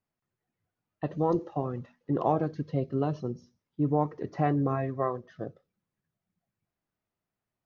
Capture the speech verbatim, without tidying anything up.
At one point, in order to take lessons, he walked a ten-mile round trip.